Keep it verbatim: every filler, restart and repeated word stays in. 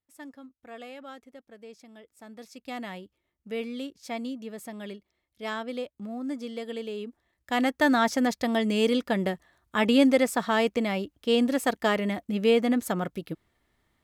സംഘം പ്രളയബാധിത പ്രദേശങ്ങൾ സന്ദർശിക്കാനായി വെള്ളി ശനി ദിവസങ്ങളിൽ രാവിലെ മൂന്ന് ജില്ലകളിലെയും കനത്ത നാശനഷ്ടങ്ങൾ നേരിൽ കണ്ട് അടിയന്തര സഹായത്തിനായി കേന്ദ്ര സർക്കാരിന് നിവേദനം സമർപ്പിക്കും